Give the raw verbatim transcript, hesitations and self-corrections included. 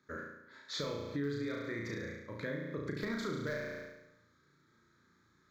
So here's the update today, okay? Look, the cancer is bad.